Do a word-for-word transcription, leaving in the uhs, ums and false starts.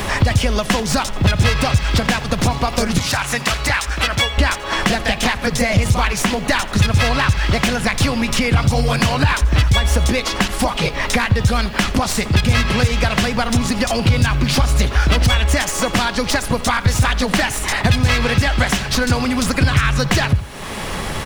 That killer froze up when I pulled up. Jumped out with the pump out, thirty-two shots and ducked out. Then I broke out, left that cat for dead, his body smoked out. Cause when I fall out, that killers that kill me, kid, I'm going all out. Life's a bitch, fuck it, got the gun, bust it. The game play, gotta play by the rules of your own, cannot be trusted. Don't try to test, surprise your chest with five inside your vest. Every man with a death rest, should've known when you was looking in the eyes of death.